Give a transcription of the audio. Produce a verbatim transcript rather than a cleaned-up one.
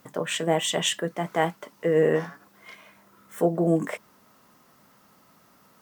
verses kötetet ö, fogunk